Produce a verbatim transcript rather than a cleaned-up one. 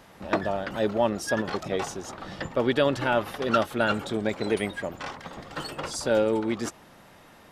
and I, I won some of the cases, but we don't have enough land to make a living from. So we just